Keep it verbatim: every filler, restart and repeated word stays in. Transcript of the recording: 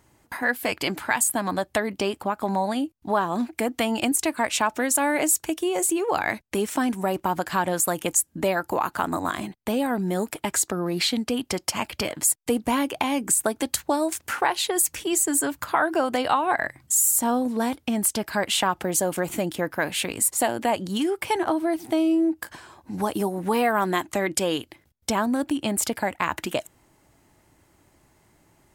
Perfect. Impress them on the third date guacamole? Well, good thing Instacart shoppers are as picky as you are. They find ripe avocados like it's their guac on the line. They are milk expiration date detectives. They bag eggs like the twelve precious pieces of cargo they are. So let Instacart shoppers overthink your groceries so that you can overthink what you'll wear on that third date. Download the Instacart app to get